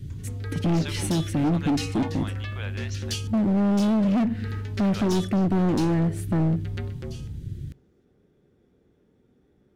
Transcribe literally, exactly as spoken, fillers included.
Did you yourself say anything stupid? I thought it was going to be worse than